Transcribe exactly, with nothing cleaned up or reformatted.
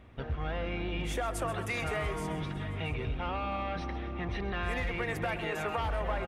Shout out to all the D Js. And get lost in tonight. You need to bring this back in your Serato right